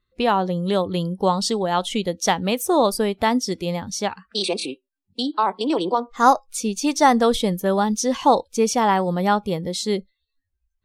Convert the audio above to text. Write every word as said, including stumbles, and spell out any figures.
B R 零六 灵光是我要去的站，没错，所以单指点两下。已选取 B R 零六 灵光。好，起讫站都选择完之后，接下来我们要点的是